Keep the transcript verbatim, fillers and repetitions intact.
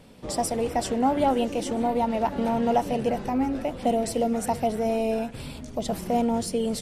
O sea, se lo dice a su novia, o bien que su novia me va, no, no lo hace él directamente, pero sí los mensajes de pues obscenos y